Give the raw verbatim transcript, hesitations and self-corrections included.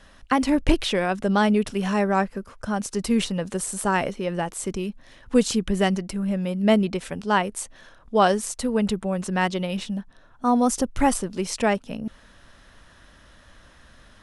and her picture of the minutely hierarchical constitution of the society of that city, which she presented to him in many different lights, was, to Winterbourne's imagination, almost oppressively striking.